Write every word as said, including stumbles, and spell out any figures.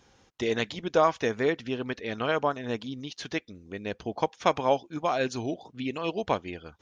Der Energiebedarf der Welt wäre mit erneuerbaren Energien nicht zu decken, wenn der Pro-Kopf-Verbrauch überall so hoch wie in Europa wäre.